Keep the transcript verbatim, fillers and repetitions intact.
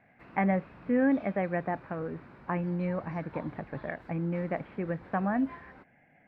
And as soon as I read that post, I knew I had to get in touch with her. I knew that she was someone